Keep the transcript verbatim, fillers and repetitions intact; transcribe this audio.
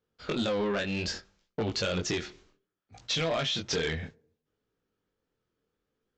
lower end alternative. Do you know what I should do?